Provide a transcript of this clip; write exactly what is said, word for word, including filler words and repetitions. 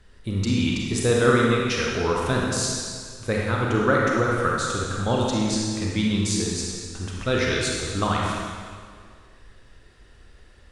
Indeed, is their very nature or offense. They have a direct reference to the commodities, conveniences, and pleasures of life.